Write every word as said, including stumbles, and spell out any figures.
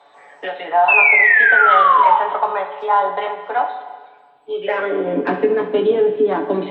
Los ciudadanos que visiten el, el centro comercial Brent Cross irán a hacer una experiencia como